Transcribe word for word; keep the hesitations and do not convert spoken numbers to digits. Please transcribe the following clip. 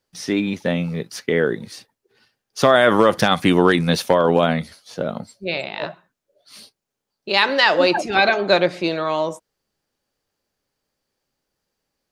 see thing that scaries. Sorry, I have a rough time people reading this far away. So yeah. Yeah, I'm that way too. I don't go to funerals.